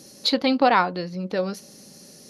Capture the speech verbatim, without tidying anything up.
temporadas, então